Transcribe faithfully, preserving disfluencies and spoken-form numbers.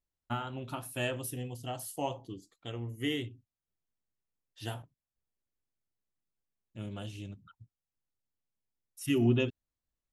num café você me mostrar as fotos, que eu quero ver já, eu imagino. Seul deve.